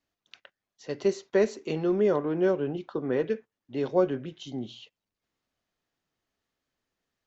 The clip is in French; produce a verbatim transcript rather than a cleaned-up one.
Cette espèce est nommée en l'honneur de Nicomède, des rois de Bithynie.